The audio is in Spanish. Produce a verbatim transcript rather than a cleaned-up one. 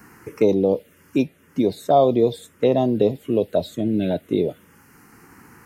que los ictiosaurios eran de flotación negativa.